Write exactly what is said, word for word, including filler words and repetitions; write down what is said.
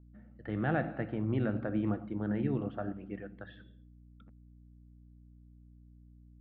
ja ta ei mäletagi, millal ta viimati mõne jõulusalmi kirjutas.